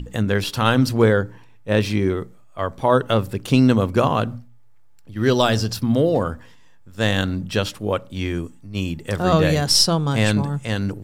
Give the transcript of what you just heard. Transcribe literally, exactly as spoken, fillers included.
And there's times where, as you are part of the kingdom of God, you realize it's more than just what you need every oh, day. Oh, yes, so much and, more. And